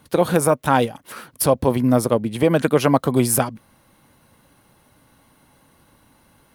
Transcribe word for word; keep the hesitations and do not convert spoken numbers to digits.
trochę zataja, co powinna zrobić. Wiemy tylko, że ma kogoś zabić.